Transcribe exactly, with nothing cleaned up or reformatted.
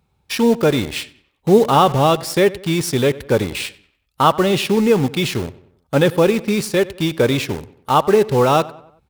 શું કરીશ? હું આ ભાગ સેટ કી સિલેક્ટ કરીશ. આપણે શૂન્ય મૂકીશું અને ફરીથી સેટ કી કરીશું. આપણે થોડાક